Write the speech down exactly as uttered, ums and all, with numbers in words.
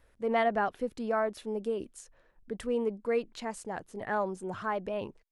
They met about fifty yards from the gates, between the great chestnuts and elms and the high bank.